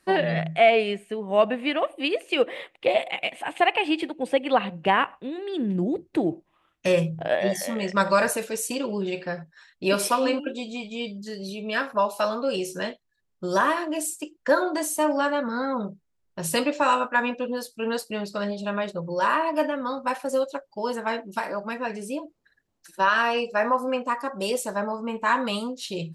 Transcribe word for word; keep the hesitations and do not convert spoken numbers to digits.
É isso, o hobby virou vício. Porque é, será que a gente não consegue largar um minuto? É, é isso mesmo. É, Agora você foi cirúrgica. E eu só lembro de, de, de, de, de minha avó falando isso, né? Larga esse cão desse celular da mão. Eu sempre falava pra mim, e pros meus, pros meus primos, quando a gente era mais novo, larga da mão, vai fazer outra coisa, vai, vai, como é que ela dizia? Vai, vai movimentar a cabeça, vai movimentar a mente.